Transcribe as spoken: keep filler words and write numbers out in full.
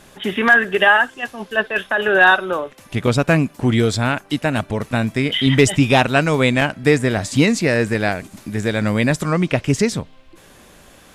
Muchísimas gracias, un placer saludarlos. Qué cosa tan curiosa y tan aportante investigar la novena desde la ciencia, desde la, desde la novena astronómica. ¿Qué es eso?